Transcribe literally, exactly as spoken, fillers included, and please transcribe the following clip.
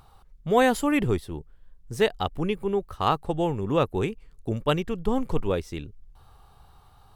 মই আচৰিত হৈছো যে আপুনি কোনো খা-খবৰ নোলোৱাকৈ কোম্পানীটোত ধন খটুৱাইছিল